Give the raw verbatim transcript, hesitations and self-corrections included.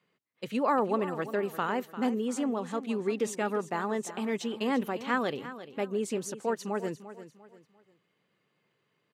If you are a woman over thirty-five, magnesium will help you rediscover balance, energy, and vitality. Magnesium supports more than